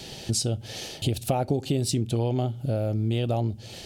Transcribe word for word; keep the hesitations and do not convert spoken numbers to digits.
Mensen geeft vaak ook geen symptomen, uh, meer dan